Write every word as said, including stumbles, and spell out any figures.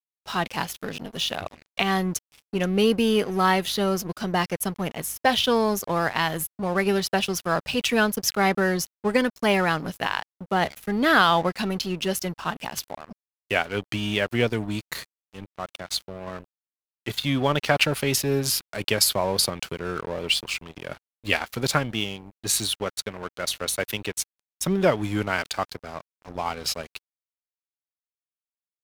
podcast version of the show. And, you know, maybe live shows will come back at some point as specials or as more regular specials for our Patreon subscribers. We're going to play around with that. But for now, we're coming to you just in podcast form. Yeah, it'll be every other week in podcast form. If you want to catch our faces, I guess follow us on Twitter or other social media. Yeah, for the time being, this is what's going to work best for us. I think it's something that we, you and I have talked about a lot is like,